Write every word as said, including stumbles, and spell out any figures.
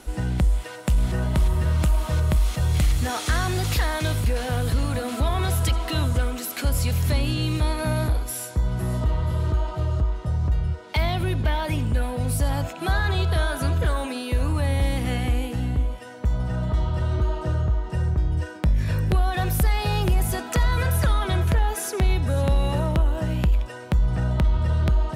Now I'm the kind of girl who don't wanna stick around just cause you're famous. Everybody knows that money doesn't blow me away. What I'm saying is that diamonds don't impress me, boy.